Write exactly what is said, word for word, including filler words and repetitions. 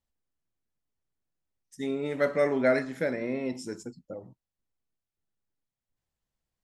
Sim, vai para lugares diferentes, etc e tal.